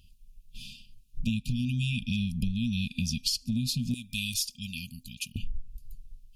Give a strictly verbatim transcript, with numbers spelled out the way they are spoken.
The economy of Baru is exclusively based on agriculture.